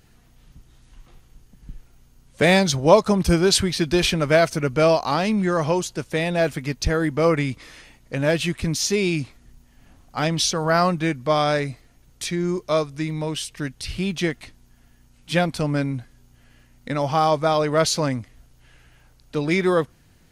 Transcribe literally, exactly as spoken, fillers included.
Fans, welcome to this week's edition of After the Bell. I'm your host, the fan advocate, Terry Bodie, and as you can see, I'm surrounded by two of the most strategic gentlemen in Ohio Valley Wrestling. The leader of